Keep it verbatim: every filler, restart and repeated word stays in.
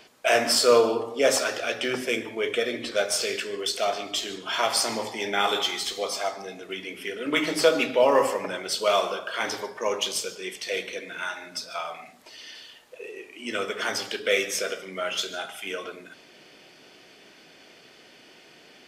And so, yes, I, I do think we're getting to that stage where we're starting to have some of the analogies to what's happened in the reading field. And we can certainly borrow from them as well, the kinds of approaches that they've taken and, um, you know, the kinds of debates that have emerged in that field. And